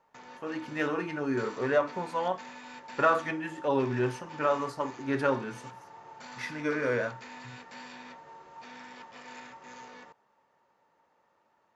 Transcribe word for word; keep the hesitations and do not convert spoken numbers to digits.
Sonra ikindiye doğru yine uyuyorum. Öyle yaptığın zaman biraz gündüz alabiliyorsun, biraz da gece alıyorsun. İşini görüyor yani.